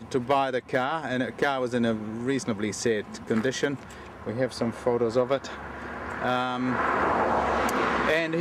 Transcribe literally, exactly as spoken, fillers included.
to buy the car, and the car was in a reasonably sad condition. We have some photos of it. Um, and